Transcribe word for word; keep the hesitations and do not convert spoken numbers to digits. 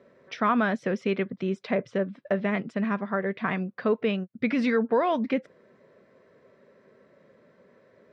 trauma associated with these types of events and have a harder time coping because your world gets